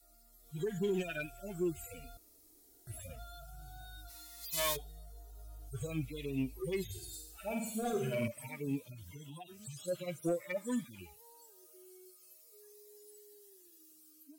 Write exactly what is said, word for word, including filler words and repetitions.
Looking at everything. So, if I'm getting raises, I'm for them having a good life, just like I'm for everybody.